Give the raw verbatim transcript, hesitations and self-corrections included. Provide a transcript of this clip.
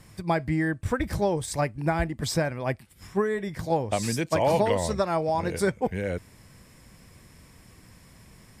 my beard pretty close, like ninety percent of it, like pretty close. I mean, it's like all closer gone. than I wanted yeah. to. Yeah.